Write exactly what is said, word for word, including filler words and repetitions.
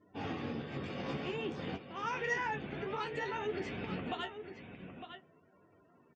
भाग रहे हैं,